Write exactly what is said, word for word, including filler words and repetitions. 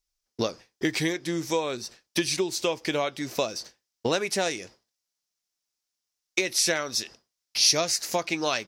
Look, it can't do fuzz. Digital stuff cannot do fuzz. Let me tell you, it sounds just fucking like